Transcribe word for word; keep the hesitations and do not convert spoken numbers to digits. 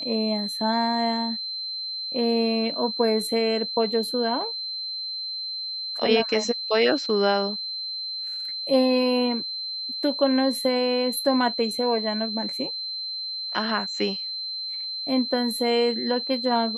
eh, asada, eh, o puede ser pollo sudado Oye, ¿qué es solamente. el pollo sudado? Eh, Tú conoces tomate y cebolla normal, ¿sí? Ajá, sí. Entonces, lo que yo hago